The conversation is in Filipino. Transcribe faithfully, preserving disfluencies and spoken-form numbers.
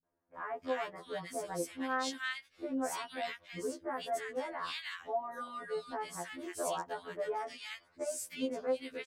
来做的是塞万川 Senior Actress Rita Daniela or Roro de San Jacinto at the Cagayan State University